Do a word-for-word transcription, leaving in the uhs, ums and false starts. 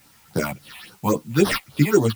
that. Well, this theater was